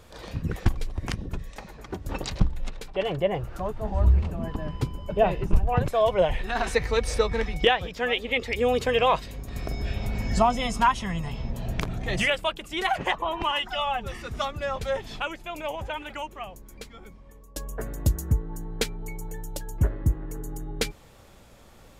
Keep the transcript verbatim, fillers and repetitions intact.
Get in, get in. Go with the horn still right there. Okay, yeah, is the horn still over there? Yeah. Is the clip still gonna be? Yeah, like, he turned it. He didn't. He only turned it off. As long as he didn't smash it or anything. Okay. Do you guys fucking see that? Oh my god. That's the thumbnail, bitch. I was filming the whole time on the GoPro. Good.